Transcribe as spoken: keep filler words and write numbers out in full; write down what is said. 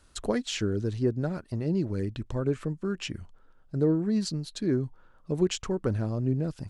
was quite sure that he had not in any way departed from virtue, and there were reasons, too, of which Torpenhow knew nothing.